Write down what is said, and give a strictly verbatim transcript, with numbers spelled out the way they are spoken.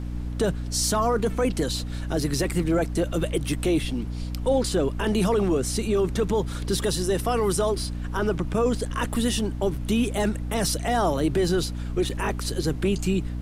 Sara de Freitas as Executive Director of Education. Also, Andy Hollingworth, C E O of Tuple, discusses their final results and the proposed acquisition of D M S L, a business which acts as a B T